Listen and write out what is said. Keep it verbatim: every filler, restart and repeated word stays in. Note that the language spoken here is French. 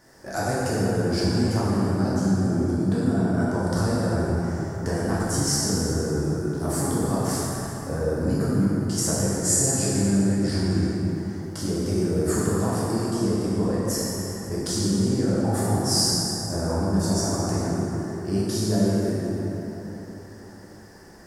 Avec euh, Jean-Louis Carmen-Nomade, il nous donne un, un portrait euh, d'un artiste, euh, d'un photographe euh, méconnu qui s'appelle Serge Emmanuel Joly, qui a été euh, photographe et qui a été poète, euh, qui est né euh, en France euh, en mille neuf cent cinquante et un et qui a été